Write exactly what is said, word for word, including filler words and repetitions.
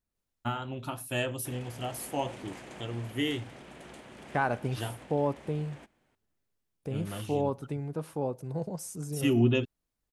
Ah, num café você me mostrar as fotos. Quero ver Cara, tem já. foto, hein? Eu Tem imagino. foto, tem muita foto. Nossa senhora. Seul deve.